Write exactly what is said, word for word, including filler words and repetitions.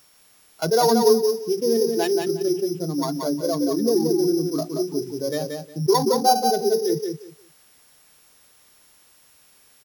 ಅದರ ಒಂದು critical plant preparations ಅನ್ನು ಮಾಡ್ತಾ ಇದ್ದಾರೆ. ಒಂದು ಒಳ್ಳೆ ಯೋಜನೆಯನ್ನು ಕೂಡ ಕೊಟ್ಟಿದ್ದಾರೆ.